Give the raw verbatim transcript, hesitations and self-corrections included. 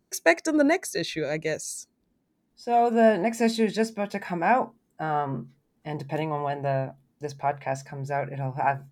expect in the next issue, I guess? So the next issue is just about to come out. Um, and depending on when the this podcast comes out, it'll have